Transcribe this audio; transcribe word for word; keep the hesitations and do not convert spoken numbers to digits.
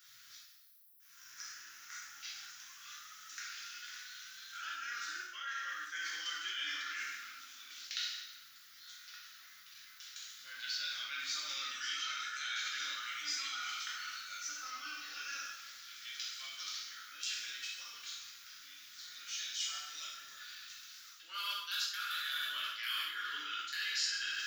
Well, that's got to have, what, Gauge or aluminum tanks in it.